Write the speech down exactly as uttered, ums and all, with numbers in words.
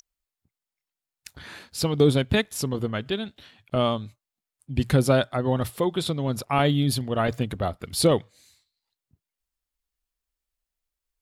Some of those I picked, some of them I didn't, um, because I, I want to focus on the ones I use and what I think about them. So